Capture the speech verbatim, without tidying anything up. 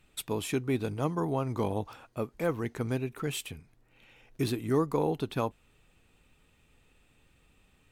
gospel should be the number one goal of every committed Christian. Is it your goal to tell